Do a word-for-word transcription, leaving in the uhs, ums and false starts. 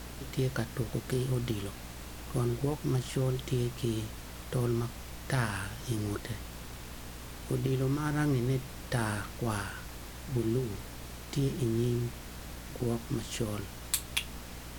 tie katu ko ke odilo kon gwok machon tie ki tol makta ingute odilo marang ine ta kwa bulu tie inyim gwok machon